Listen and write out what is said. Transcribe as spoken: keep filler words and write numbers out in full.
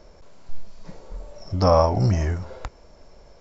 да умею